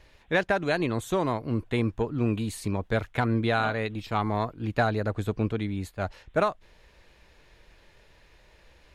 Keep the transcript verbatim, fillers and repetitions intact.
In realtà due anni non sono un tempo lunghissimo per cambiare, diciamo, l'Italia da questo punto di vista, però